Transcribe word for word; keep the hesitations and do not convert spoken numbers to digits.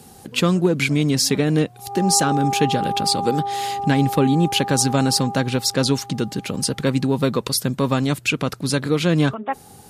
Ciągłe brzmienie syreny w tym samym przedziale czasowym. Na infolinii przekazywane są także wskazówki dotyczące prawidłowego postępowania w przypadku zagrożenia.